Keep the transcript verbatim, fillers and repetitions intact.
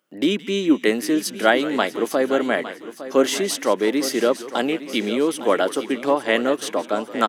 D P utensils drying microfibre mat, Hershey's strawberry syrup आनी टिमिओस गोडाचो पिठो हे नग स्टॉकांत नात.